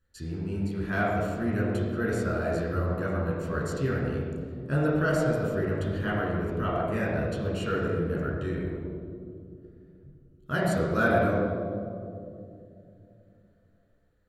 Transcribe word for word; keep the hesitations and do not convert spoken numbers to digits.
C means you have the freedom to criticize your own government for its tyranny, and the press has the freedom to hammer you with propaganda to ensure that you never do. I'm so glad I don't